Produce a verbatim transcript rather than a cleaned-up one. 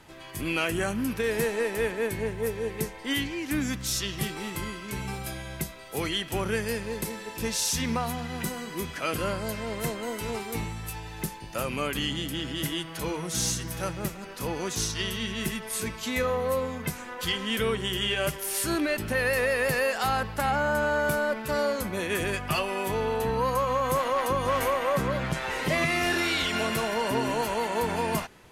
悩んでいるうち老いぼれてしまうからたまりとした年月を黄色い集めて温め合おう。